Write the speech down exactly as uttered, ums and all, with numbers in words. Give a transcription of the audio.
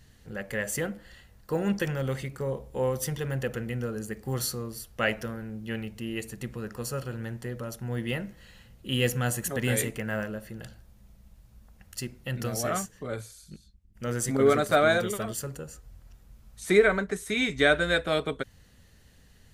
la creación con un tecnológico o simplemente aprendiendo desde cursos, Python, Unity, este tipo de cosas, realmente vas muy bien y es más experiencia okay. que nada a la final. Sí, entonces, no, bueno, pues, no sé si muy bueno saberlo. ¿Están resueltas? Sí, realmente sí, ya tendría todo tu